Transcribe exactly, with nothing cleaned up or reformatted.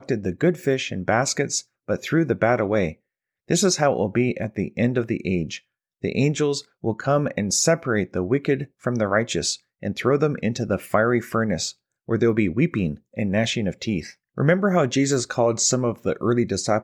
the good fish in baskets, but threw the bad away. This is how it will be at the end of the age. The angels will come and separate the wicked from the righteous and throw them into the fiery furnace, where there will be weeping and gnashing of teeth. Remember how Jesus called some of the early disciples